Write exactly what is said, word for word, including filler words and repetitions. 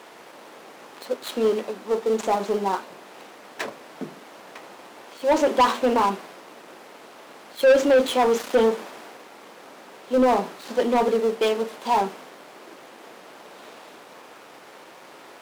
touch me and rub themselves in that. She wasn't Daphne, Mum. She always made sure I was still, you know, so that nobody would be able to tell.